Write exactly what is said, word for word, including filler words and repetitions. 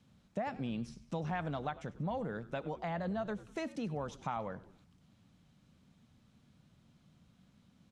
That means they'll have an electric motor that will add another fifty horsepower.